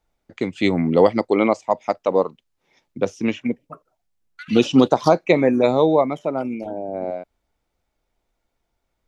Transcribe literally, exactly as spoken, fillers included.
متحكم فيهم لو احنا كلنا اصحاب حتى برضه. بس مش مت... مش متحكم اللي هو مثلا